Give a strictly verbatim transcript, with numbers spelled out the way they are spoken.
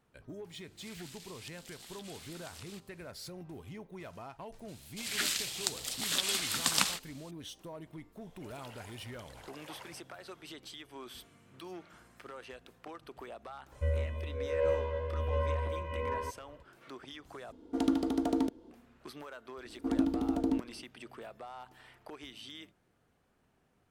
O objetivo do projeto é promover a reintegração do Rio Cuiabá ao convívio das pessoas e valorizar o patrimônio histórico e cultural da região. Um dos principais objetivos do projeto Porto Cuiabá é, primeiro, promover a reintegração do Rio Cuiabá. Os moradores de Cuiabá, o município de Cuiabá, corrigir